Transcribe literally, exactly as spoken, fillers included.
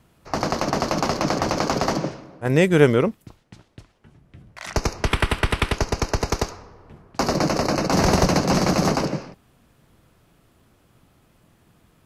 Ben niye göremiyorum?